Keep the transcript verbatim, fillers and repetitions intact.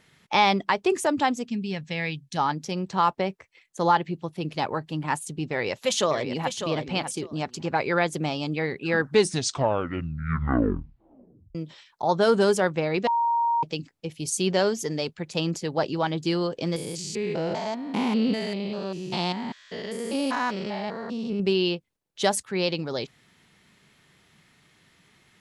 And I think sometimes it can be a very daunting topic. So a lot of people think networking has to be very official very and you official have to be in a pantsuit and you have to give out your resume and your, your business card. And, you know. And although those are very bad, I think if you see those and they pertain to what you want to do in the be just creating relationships.